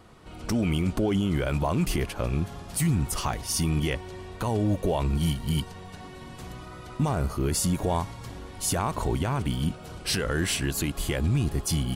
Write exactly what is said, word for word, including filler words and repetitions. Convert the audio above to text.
著名播音员王铁成俊采星艳，高光熠熠。慢河西瓜、峡口鸭梨是儿时最甜蜜的记忆。